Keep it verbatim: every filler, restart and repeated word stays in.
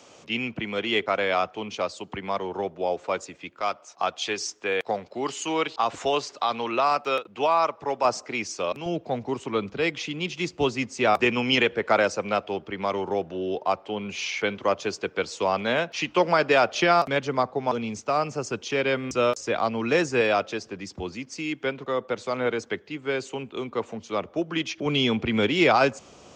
din primărie, care atunci subprimarul Robu au falsificat aceste concursuri, a fost anulată doar proba scrisă, nu concursul întreg și nici dispoziția de numire pe care a semnat-o primarul Robu atunci pentru aceste persoane. Și tocmai de aceea mergem acum în instanță să cerem să se anuleze aceste dispoziții, pentru că persoanele respective sunt încă funcționari publici, unii în primărie, alții